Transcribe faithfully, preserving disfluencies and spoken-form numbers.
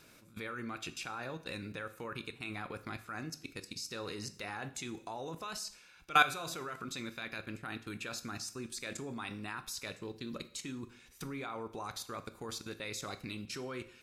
very much a child, and therefore he could hang out with my friends because he still is dad to all of us. But I was also referencing the fact I've been trying to adjust my sleep schedule, my nap schedule, do like two, three-hour blocks throughout the course of the day so I can enjoy